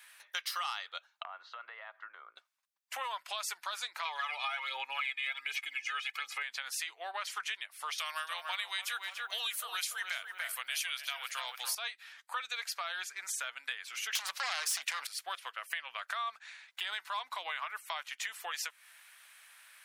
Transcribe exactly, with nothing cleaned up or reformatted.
The Tribe on Sunday afternoon. twenty-one plus and present, Colorado, Iowa, Illinois, Indiana, Michigan, New Jersey, Pennsylvania, Tennessee, or West Virginia. First on my real money wager, wager, only for risk-free bet. Refund issued is non-withdrawable site. Credit that expires in seven days. Restrictions apply. See terms at sportsbook dot fanduel dot com. Gambling problem? Call one eight hundred five two two four seven